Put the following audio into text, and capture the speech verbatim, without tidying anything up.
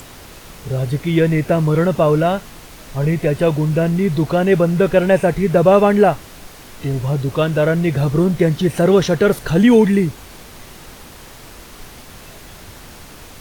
राजकीय नेता मरण पावला आणि त्याच्या गुंडांनी दुकाने बंद करण्यासाठी दबाव आणला तेव्हा दुकानदारांनी घाबरून त्यांची सर्व शटर्स खाली ओढली.